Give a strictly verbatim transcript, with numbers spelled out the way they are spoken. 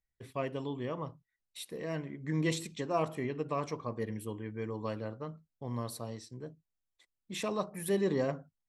faydalı oluyor ama işte yani gün geçtikçe de artıyor ya da daha çok haberimiz oluyor böyle olaylardan onlar sayesinde. İnşallah düzelir ya.